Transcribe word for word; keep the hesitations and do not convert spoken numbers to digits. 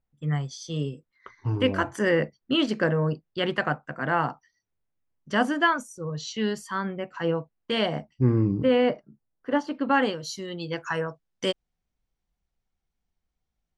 いけないし、で、かつ、ミュージカルをやりたかったから、ジャズダンスを週さんで通って、うん、で、クラシックバレエを週にで通って、